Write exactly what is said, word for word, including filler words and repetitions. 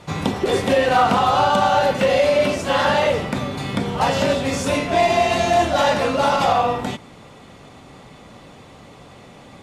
It's been a hard day's night. I should be sleeping like a log.